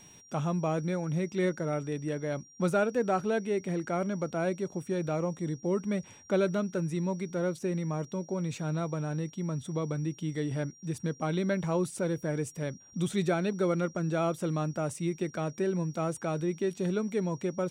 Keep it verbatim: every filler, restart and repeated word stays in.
ताहम बाद में उन्हें क्लियर करार दे दिया गया। वजारत दाखिला के एक एहलकार ने बताया कि खुफिया इदारों की रिपोर्ट में कलअदम तंजीमों की तरफ से इन इमारतों को निशाना बनाने की मनसूबाबंदी की गई है, जिसमें पार्लियामेंट हाउस सर फहरिस्त है। दूसरी जानिब गवर्नर पंजाब सलमान तासीर के कातिल मुमताज़ कादरी के चहलुम के मौके पर